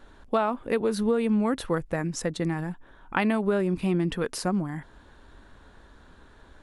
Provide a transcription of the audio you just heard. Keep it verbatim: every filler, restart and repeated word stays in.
Well, it was William Wordsworth then, said Janetta. I know William came into it somewhere.